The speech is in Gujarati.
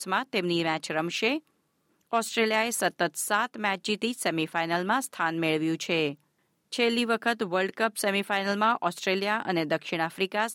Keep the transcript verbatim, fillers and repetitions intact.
તેમની મેચ રમશે. ઓસ્ટ્રેલિયાએ સતત સાત મેચ જીતી સેમીફાઇનલમાં સ્થાન મેળવ્યું છે. છેલ્લી વખત વર્લ્ડ કપ સેમીફાઇનલમાં ઓસ્ટ્રેલિયા અને દક્ષિણ આફ્રિકા